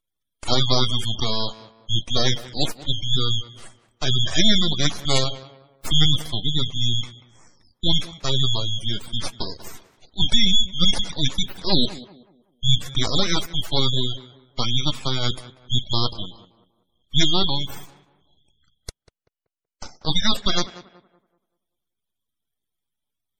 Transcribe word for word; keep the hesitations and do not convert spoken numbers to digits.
teilweise sogar die gleich ausprobieren, einen hängenden Rechner zumindest vorübergehen und eine meinen wir viel Spaß. Und die wünsche ich euch jetzt auch mit der allerersten Folge Barrierefreiheit mit Marco. Wir hören uns. Also erstmal